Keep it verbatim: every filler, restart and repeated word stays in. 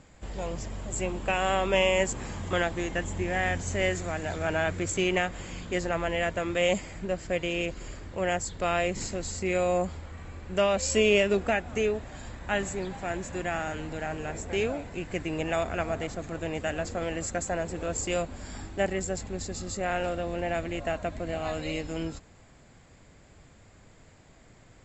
Doncs Gimcames, bueno, activitats diverses, van, van a la piscina i és una manera també d'oferir un espai socio d'oci educatiu als infants durant, durant l'estiu i que tinguin la, la mateixa oportunitat les famílies que estan en situació de risc d'exclusió social o de vulnerabilitat a poder gaudir d'uns